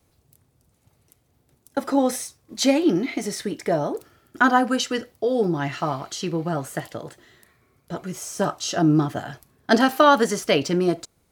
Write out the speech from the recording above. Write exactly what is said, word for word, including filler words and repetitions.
Of course, Jane is a sweet girl, and I wish with all my heart she were well settled. But with such a mother, and her father's estate a mere